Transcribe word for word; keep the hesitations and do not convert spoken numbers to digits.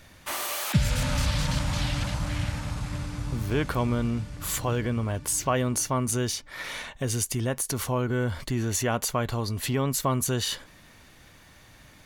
Willkommen, Folge Nummer zweiundzwanzig. Es ist die letzte Folge dieses Jahr zwanzig vierundzwanzig.